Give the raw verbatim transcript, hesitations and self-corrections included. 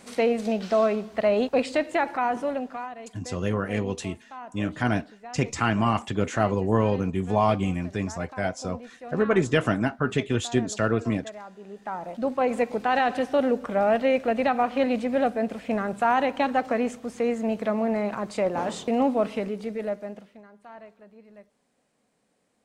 seismic doi trei, cu excepția cazul în care And so they were able to, you know, kind of take time off to go travel the world and do vlogging and things like that. So everybody's different. And that particular student started with me at După executarea acestor lucrări, clădirea va fi eligibilă pentru finanțare, chiar dacă riscul seismic rămâne același. Nu vor fi eligibile pentru finanțare clădirile